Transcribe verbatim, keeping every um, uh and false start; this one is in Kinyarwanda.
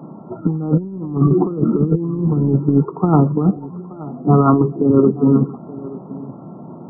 na bimwe mu bikoresho birimo inkoni zitwarwa na ba mukerarugendo